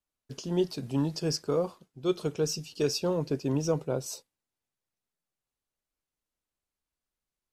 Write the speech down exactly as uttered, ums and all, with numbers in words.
Cette limite du Nutri-Score, d'autres classifications ont été mises en place.